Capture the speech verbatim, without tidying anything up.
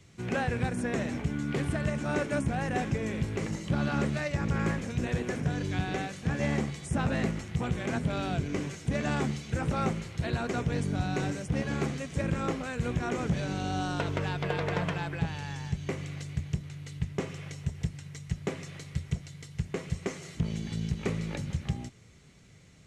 Largarse, irse lejos no será aquí. Todos le llaman, deben de cerca. Nadie sabe por qué razón. Cielo rojo en la autopista. Destino al infierno, él nunca volvió. Bla, bla, bla, bla, bla.